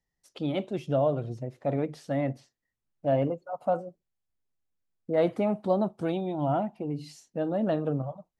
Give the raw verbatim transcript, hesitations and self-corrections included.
quinhentos dólares, aí ficaria oitocentos. E aí eles vão fazer. E aí tem um plano premium lá, que eles, eu nem lembro o nome.